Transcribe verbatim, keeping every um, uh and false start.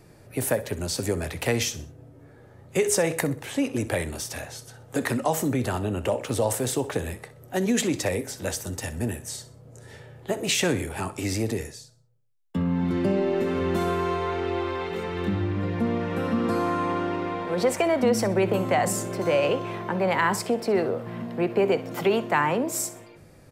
the effectiveness of your medication. It's a completely painless test that can often be done in a doctor's office or clinic and usually takes less than ten minutes. Let me show you how easy it is. We're just going to do some breathing tests today. I'm going to ask you to repeat it three times.